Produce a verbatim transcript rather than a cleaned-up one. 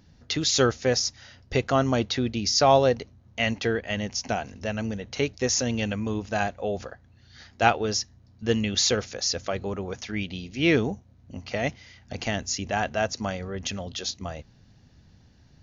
to surface, pick on my two D solid, enter, and it's done. Then I'm going to take this and I'm going to move that over. That was the new surface. If I go to a three D view, okay, I can't see that. That's my original, just my